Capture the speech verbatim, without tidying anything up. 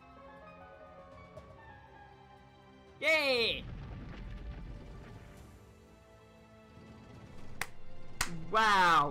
Yay! Wow!